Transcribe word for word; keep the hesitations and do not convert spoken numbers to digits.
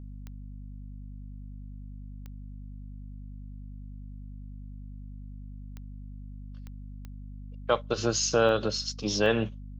Ich glaube, das ist, äh, das ist die Zen.